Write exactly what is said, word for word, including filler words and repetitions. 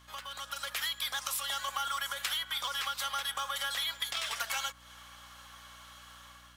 sognando ma lui è creepy, ora mangia mari pa' limpi.